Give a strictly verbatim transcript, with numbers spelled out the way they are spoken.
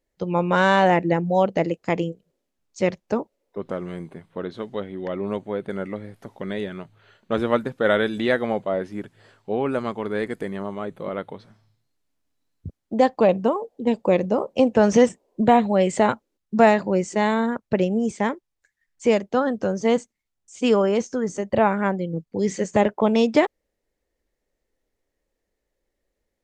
tu mamá, darle amor, darle cariño, ¿cierto? Totalmente. Por eso, pues igual uno puede tener los gestos con ella, ¿no? No hace falta esperar el día como para decir, hola, me acordé de que tenía mamá y toda la cosa. De acuerdo, de acuerdo. Entonces, bajo esa, bajo esa premisa, ¿cierto? Entonces, si hoy estuviste trabajando y no pudiste estar con ella,